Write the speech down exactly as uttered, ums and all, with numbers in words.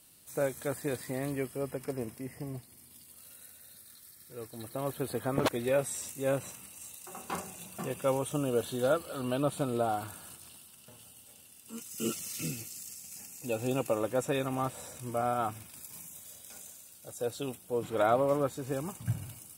Está casi a cien, yo creo que está calientísimo. Pero como estamos festejando que ya, ya, ya acabó su universidad, al menos en la... ya se vino para la casa, ya nomás va a hacer su posgrado o algo así se llama.